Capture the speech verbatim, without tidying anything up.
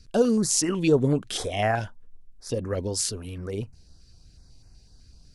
"Oh, Sylvia won't care," said Ruggles serenely.